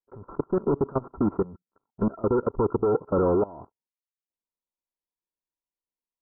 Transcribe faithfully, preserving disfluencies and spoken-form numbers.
consistent with the Constitution and other applicable federal law.